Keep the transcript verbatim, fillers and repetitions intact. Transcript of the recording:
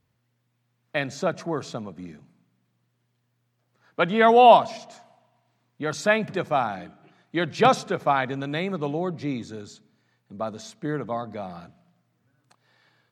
And such were some of you. But ye are washed, ye are sanctified, ye are justified in the name of the Lord Jesus and by the Spirit of our God.